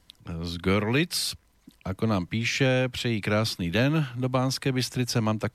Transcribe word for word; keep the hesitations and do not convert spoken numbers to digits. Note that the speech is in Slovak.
z Görlitz. Ako nám píše, přeji krásný den do Banské Bystrice, mám tak